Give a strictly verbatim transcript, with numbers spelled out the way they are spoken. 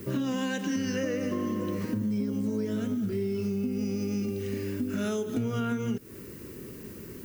hát lên niềm vui an bình hào quang.